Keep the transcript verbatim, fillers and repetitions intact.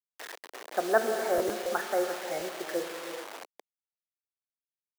Some lovely hens, my favourite hens, because